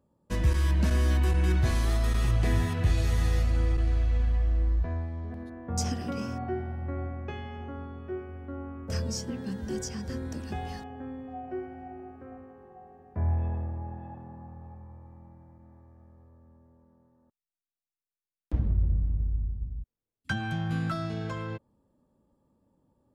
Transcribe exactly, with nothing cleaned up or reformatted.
차라리 당신을 만나지 않았더라면.